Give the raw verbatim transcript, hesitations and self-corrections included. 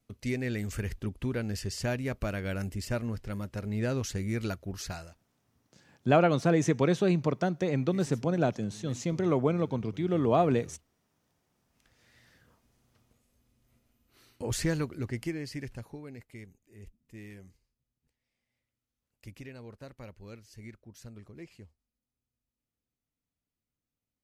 tiene la infraestructura necesaria para garantizar nuestra maternidad o seguir la cursada. Laura González dice, por eso es importante en dónde se pone la atención, siempre lo bueno, lo constructivo, lo loable. O sea, lo, lo que quiere decir esta joven es que, este, que quieren abortar para poder seguir cursando el colegio.